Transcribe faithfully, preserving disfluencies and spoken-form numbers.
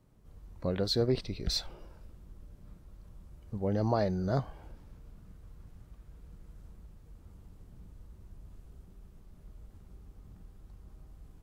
Weil das ja wichtig ist. Wir wollen ja meinen, ne?